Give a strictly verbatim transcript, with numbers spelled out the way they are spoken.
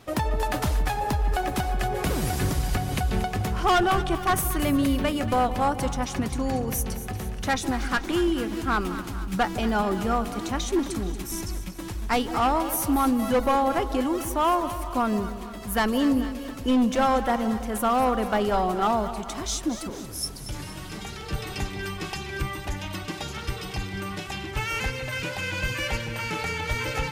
حالا که فصل میوه باغات چشم توست، چشم حقیر هم به عنایات چشم توست. ای آسمان دوباره گلو صاف کن، زمین اینجا در انتظار بیانات چشم توست.